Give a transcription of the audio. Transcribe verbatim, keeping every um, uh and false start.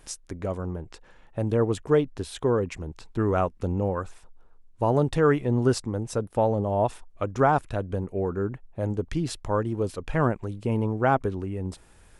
against the government, and there was great discouragement throughout the North. Voluntary enlistments had fallen off, a draft had been ordered, and the peace party was apparently gaining rapidly in